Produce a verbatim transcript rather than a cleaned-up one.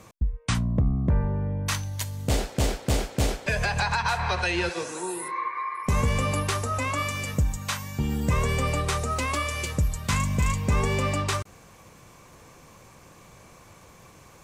पता ही है तो